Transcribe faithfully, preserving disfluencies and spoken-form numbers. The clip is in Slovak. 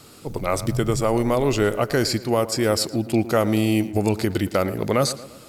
Lebo nás by teda zaujímalo, že aká je situácia s útulkami vo Veľkej Británii, lebo nás